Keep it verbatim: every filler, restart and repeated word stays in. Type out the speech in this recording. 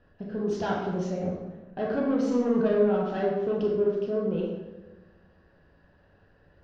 I couldn't stop for the sale. I couldn't have seen them going off. I think it would have killed me.